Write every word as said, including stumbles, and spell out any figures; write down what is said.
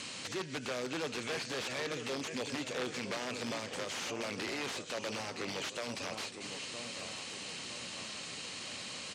Dit beduidde dat de weg des heiligdoms nog niet openbaar gemaakt was, zolang de eerste tabernakel nog stand had.